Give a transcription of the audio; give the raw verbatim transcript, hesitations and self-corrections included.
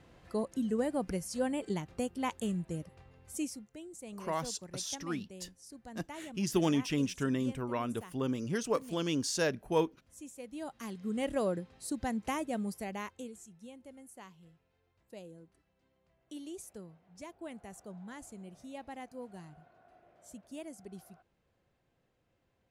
y luego presione la tecla Enter. Si su pin se ingresó correctamente, su pantalla He's the one who changed her name to Rhonda Fleming. Here's what Fleming said, quote, Si se dio algún error, su pantalla mostrará el siguiente mensaje, Failed. Y listo, ya cuentas con más energía para tu hogar. Si quieres verificar